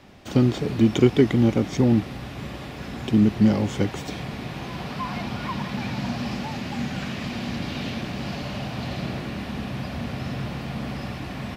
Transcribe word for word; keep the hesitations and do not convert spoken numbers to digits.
sind die dritte Generation, die mit mir aufwächst.